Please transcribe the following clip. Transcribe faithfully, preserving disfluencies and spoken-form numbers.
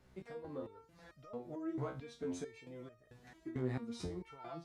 Come among them. Don't worry what dispensation you live in. You're going to have the same trials